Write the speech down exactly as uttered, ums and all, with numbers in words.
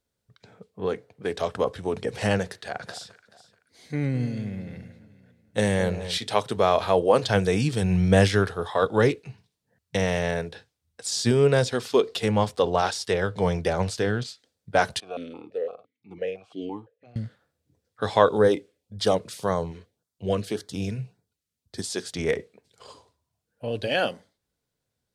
like they talked about people would get panic attacks. Hmm. And she talked about how one time they even measured her heart rate. And as soon as her foot came off the last stair going downstairs back to the, the, the main floor, mm. her heart rate jumped from one fifteen to sixty-eight. Oh, damn.